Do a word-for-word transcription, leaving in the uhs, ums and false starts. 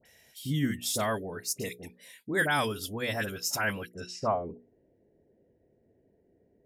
huge Star Wars kick, and Weird Al was way ahead of his time with this song.